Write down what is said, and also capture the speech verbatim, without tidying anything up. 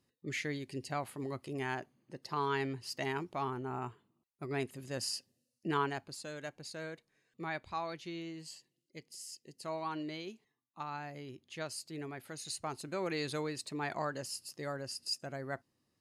I'm sure you can tell from looking at the time stamp on uh, the length of this non-episode episode. My apologies. It's it's all on me. I just, you know, my first responsibility is always to my artists, the artists that I rep.